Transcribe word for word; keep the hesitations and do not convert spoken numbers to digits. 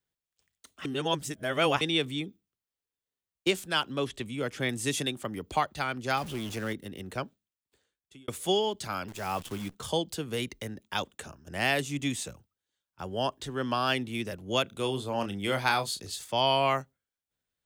And your mom sitting there, well, any of you, if not most of you, are transitioning from your part-time jobs where you generate an income to your full-time jobs where you cultivate an outcome. And as you do so, I want to remind you that what goes on in your house is far